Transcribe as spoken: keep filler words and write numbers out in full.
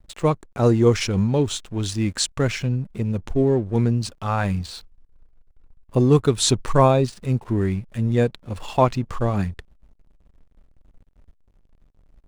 struck Alyosha most was the expression in the poor woman's eyes, a look of surprised inquiry and yet of haughty pride.